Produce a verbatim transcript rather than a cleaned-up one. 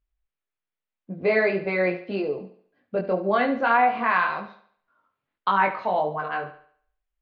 Very, very few. But the ones I have, I call when I'm